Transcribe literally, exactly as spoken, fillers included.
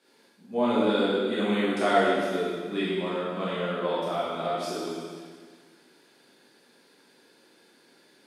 one of the, you know, when he retired, he was the leading money earner of all time, and obviously with